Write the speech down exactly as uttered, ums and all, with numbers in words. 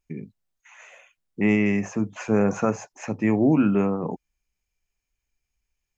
Et ça, ça, ça, ça déroule euh,